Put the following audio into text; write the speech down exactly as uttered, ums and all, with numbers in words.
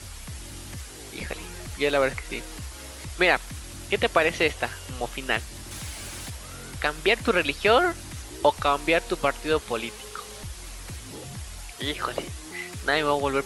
Híjole, yo la verdad es que sí. Mira, ¿qué te parece esta como final? ¿Cambiar tu religión o cambiar tu partido político? Híjole, nadie me va a volver